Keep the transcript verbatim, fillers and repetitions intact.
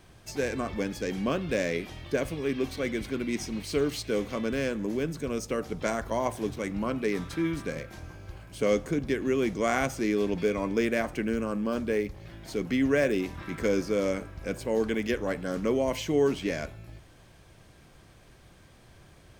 not Wednesday, Monday, definitely looks like it's going to be some surf still coming in. The wind's going to start to back off, looks like Monday and Tuesday. So it could get really glassy a little bit on late afternoon on Monday. So be ready, because uh, that's all we're going to get right now. No offshores yet.